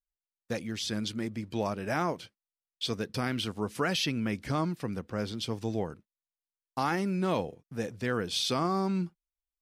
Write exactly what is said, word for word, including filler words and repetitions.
that your sins may be blotted out, so that times of refreshing may come from the presence of the Lord. I know that there is some